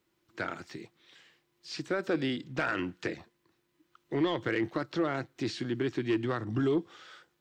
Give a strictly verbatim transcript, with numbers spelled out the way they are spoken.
Si tratta di Dante, un'opera in quattro atti sul libretto di Edouard Bleu,